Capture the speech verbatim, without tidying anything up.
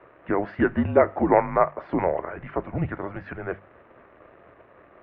ossia della colonna sonora. È di fatto l'unica trasmissione nel